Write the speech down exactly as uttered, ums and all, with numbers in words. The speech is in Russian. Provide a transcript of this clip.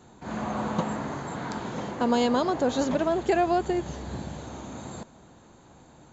А моя мама тоже в Сбербанке работает.